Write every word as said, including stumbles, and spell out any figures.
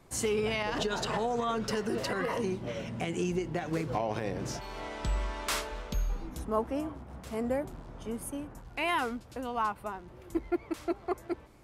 See, yeah. Just hold on to the turkey and eat it that way. All hands. Smoky, tender, juicy, and it's a lot of fun.